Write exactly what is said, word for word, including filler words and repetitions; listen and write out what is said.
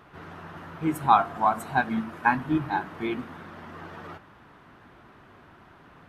His heart was heavy, and he had paid.